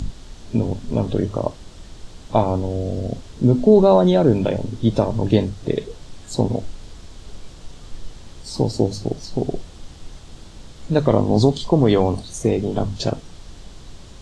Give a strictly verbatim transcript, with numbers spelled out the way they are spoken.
の、なんというか、あの、向こう側にあるんだよね、ギターの弦って。その、そうそうそうそう。だから覗き込むような姿勢になっちゃ